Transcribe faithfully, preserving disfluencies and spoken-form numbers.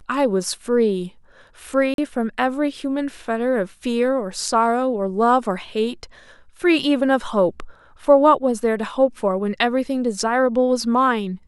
I was free, free from every human fetter of fear or sorrow or love or hate, free even of hope, for what was there to hope for when everything desirable was mine?